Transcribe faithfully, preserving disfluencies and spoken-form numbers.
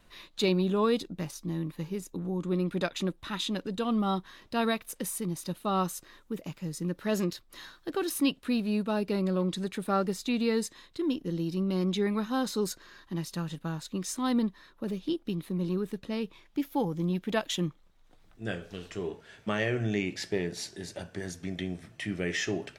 Jamie Lloyd, best known for his award-winning production of Passion at the Donmar, directs a sinister farce with echoes in the present. I got a sneak preview by going along to the Trafalgar Studios to meet the leading men during rehearsals, and I started by asking Simon whether he'd been familiar with the play before the new production. No, not at all. My only experience is, has been doing two very short